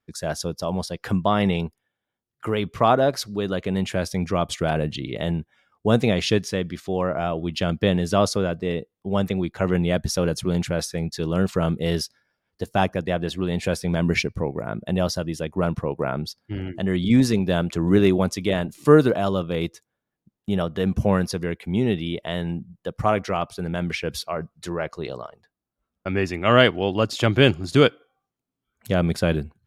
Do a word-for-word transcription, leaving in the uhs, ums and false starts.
success. So it's almost like combining great products with like an interesting drop strategy. And one thing I should say before uh, we jump in is also that the one thing we covered in the episode that's really interesting to learn from is the fact that they have this really interesting membership program, and they also have these like run programs, mm. and they're using them to really, once again, further elevate, you know, the importance of your community, and the product drops and the memberships are directly aligned. Amazing. All right, well, let's jump in. Let's do it. Yeah, I'm excited.